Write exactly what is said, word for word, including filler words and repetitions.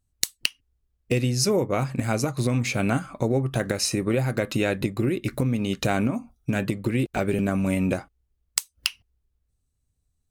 Erizooba nihaza kuza omushana oba obutagasi buri hagati ya diguri ikumi n'itaano na diguri abiri na mwenda.